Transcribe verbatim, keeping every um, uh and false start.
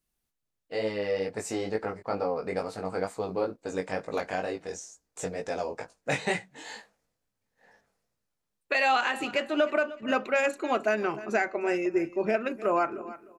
Eh, pues sí, yo creo que cuando, digamos, uno juega fútbol, pues le cae por la cara y pues se mete a la boca. Pero así que tú lo, pro- lo pruebes como tal, no. O sea, como de, de cogerlo y probarlo.